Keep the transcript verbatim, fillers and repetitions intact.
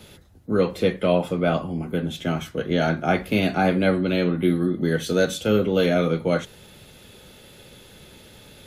real ticked off about, oh my goodness, Josh, but yeah, I, I can't, I have never been able to do root beer, so that's totally out of the question.